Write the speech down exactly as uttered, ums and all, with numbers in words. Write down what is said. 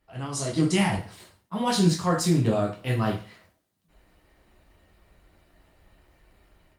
And I was like, yo, Dad, I'm watching this cartoon, dog, and like